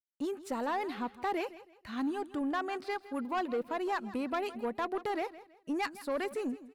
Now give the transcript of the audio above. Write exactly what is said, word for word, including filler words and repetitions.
ᱤᱧ ᱪᱟᱞᱟᱣᱮᱱ ᱦᱟᱯᱛᱟ ᱨᱮ ᱛᱷᱟᱹᱱᱤᱭᱚ ᱴᱩᱨᱱᱟᱢᱮᱱᱴ ᱨᱮ ᱯᱷᱩᱴᱵᱚᱞ ᱨᱮᱯᱷᱟᱨᱤᱭᱟᱜ ᱵᱮᱵᱟᱹᱲᱤᱡ ᱜᱚᱴᱟᱵᱩᱴᱟᱹ ᱨᱮ ᱤᱧᱟᱹᱜ ᱥᱚᱨᱮᱥᱤᱧ